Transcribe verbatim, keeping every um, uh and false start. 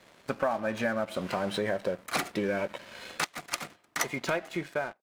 The problem, they jam up sometimes, so you have to do that. If you type too fast,